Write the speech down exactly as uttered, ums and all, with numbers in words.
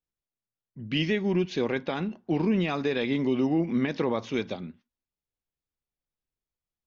Bidegurutze horretan Urruña aldera egingo dugu metro batzuetan.